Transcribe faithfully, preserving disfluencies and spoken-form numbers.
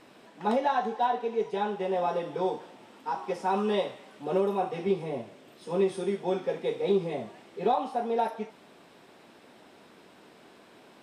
महिला अधिकार के लिए जान देने वाले लोग आपके सामने मनोरमा देवी हैं, सोनी सूरी बोल करके गई हैं, इरोम शर्मिला की